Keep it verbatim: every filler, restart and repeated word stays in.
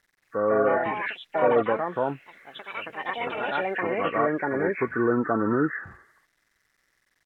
Bow dot com. Put the link on the news.